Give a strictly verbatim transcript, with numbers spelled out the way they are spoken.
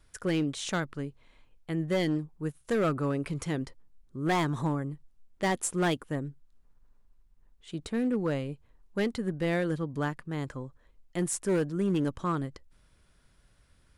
exclaimed sharply, and then, with thoroughgoing contempt, "Lamhorn! That's like them." She turned away, went to the bare little black mantle, and stood leaning upon it.